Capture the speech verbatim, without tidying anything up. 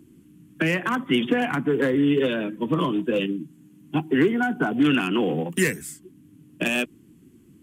As if at the regional tribunal, no. Yes.